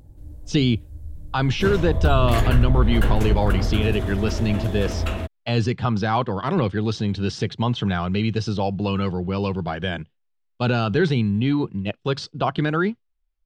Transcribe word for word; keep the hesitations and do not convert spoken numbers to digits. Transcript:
See, I'm sure that uh, a number of you probably have already seen it if you're listening to this as it comes out, or I don't know if you're listening to this six months from now, and maybe this is all blown over, well over by then. But uh, there's a new Netflix documentary